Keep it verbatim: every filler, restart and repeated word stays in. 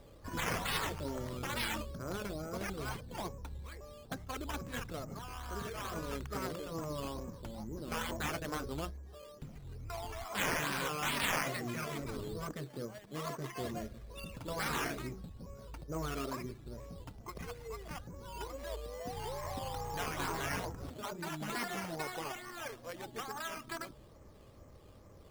Caralho. É só de bater, cara. Cara, tem mais uma. Não aqueceu, não aqueceu, velho. Não era hora disso. Não era hora disso, velho.